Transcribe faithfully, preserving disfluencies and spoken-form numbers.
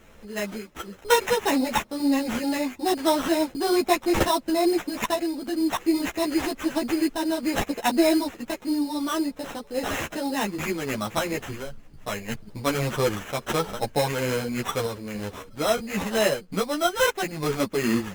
dla dzieci. Bardzo fajne wspomnienia, na dworze były takie sople, myśmy w starym budownictwie mieszkali, że przychodzili panowie z tych A D M-ów i takimi łomami te sople ściągali. Zimy nie ma, fajnie czy źle? Fajnie. Bo nie muszę chodzić w kapsach, opony nie trzeba zmieniać. Dla mnie źle, no bo na nartach nie można pojeździć.